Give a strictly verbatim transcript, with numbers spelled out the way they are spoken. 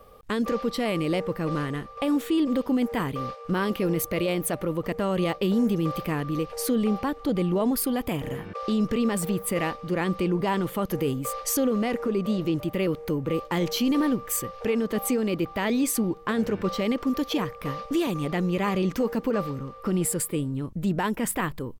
Antropocene, l'epoca umana, è un film documentario, ma anche un'esperienza provocatoria e indimenticabile sull'impatto dell'uomo sulla Terra. In prima Svizzera, durante Lugano Photo Days, solo mercoledì ventitré ottobre al Cinema Lux. Prenotazione e dettagli su antropocene punto c h. Vieni ad ammirare il tuo capolavoro con il sostegno di Banca Stato.